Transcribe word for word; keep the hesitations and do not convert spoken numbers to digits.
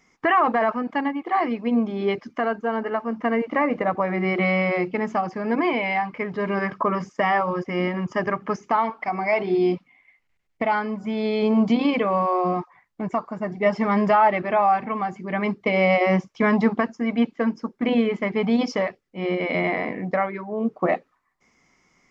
Però vabbè, la Fontana di Trevi, quindi è tutta la zona della Fontana di Trevi te la puoi vedere, che ne so, secondo me anche il giorno del Colosseo, se non sei troppo stanca, magari pranzi in giro, non so cosa ti piace mangiare, però a Roma sicuramente ti mangi un pezzo di pizza, un supplì, sei felice e lo trovi ovunque.